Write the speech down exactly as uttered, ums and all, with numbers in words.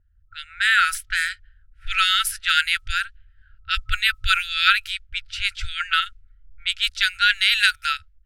कम्मै आस्तै फ्रांस जाने पर अपने परोआर गी पिच्छें छोड़ना मिगी चंगा नेईं लगदा।